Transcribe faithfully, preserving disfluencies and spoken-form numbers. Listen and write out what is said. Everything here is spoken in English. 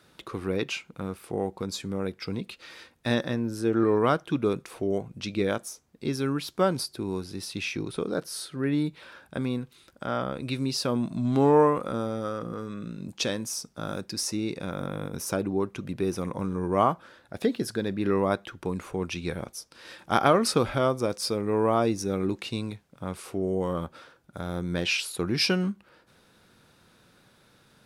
coverage uh, for consumer electronic, and, and the LoRa two point four gigahertz is a response to this issue. So that's really, I mean, uh, give me some more um, chance uh, to see uh, Sidewall to be based on, on LoRa. I think it's going to be LoRa two point four gigahertz. I also heard that uh, LoRa is uh, looking uh, for a mesh solution.